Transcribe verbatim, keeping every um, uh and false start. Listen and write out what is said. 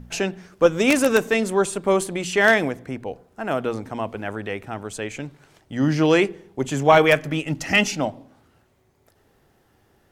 But these are the things we're supposed to be sharing with people. I know it doesn't come up in everyday conversation, usually, which is why we have to be intentional.